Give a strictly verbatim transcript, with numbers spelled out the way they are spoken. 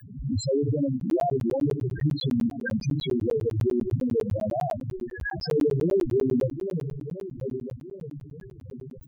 So we're going to be out of one of the teaching and teachers that are really thinking about that. So we're really, really, really, really, really, really, really, really,